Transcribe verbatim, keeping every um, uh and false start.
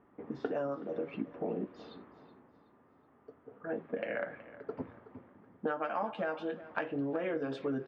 Take this down another few points. Right there. Now if I all caps it, I can layer this with a